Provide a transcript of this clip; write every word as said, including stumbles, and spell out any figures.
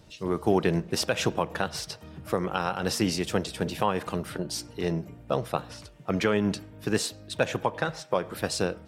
We're recording this special podcast from our Anaesthesia twenty twenty-five conference in Belfast. I'm joined for this special podcast by Professor